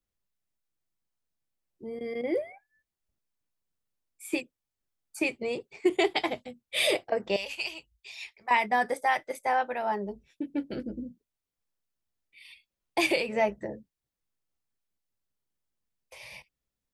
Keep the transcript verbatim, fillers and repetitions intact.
Mm, sí, Sydney. Ok. Va, no, te estaba, te estaba probando. Exacto.